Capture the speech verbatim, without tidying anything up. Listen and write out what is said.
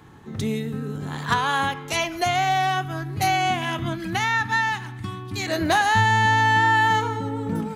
do. I can never, never, never get enough.